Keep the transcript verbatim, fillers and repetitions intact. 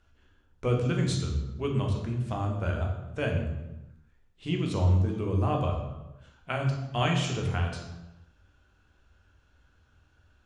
But Livingstone would not have been found there then. He was on the Lualaba, and I should have had